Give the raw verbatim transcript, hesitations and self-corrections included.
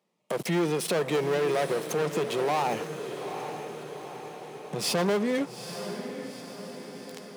A few of them start getting ready like a fourth of July. And some of you,